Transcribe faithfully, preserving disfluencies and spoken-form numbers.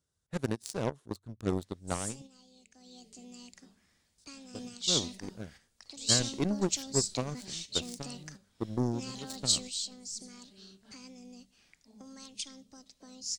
Heaven itself was composed of nine that clothed the earth, and in which were fastened the sun, the moon, and the stars.